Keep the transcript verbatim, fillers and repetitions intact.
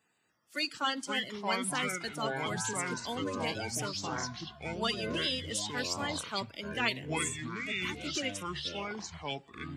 Free content and one-size-fits-all courses can only get you so far. What you need is personalized help and guidance. The path to get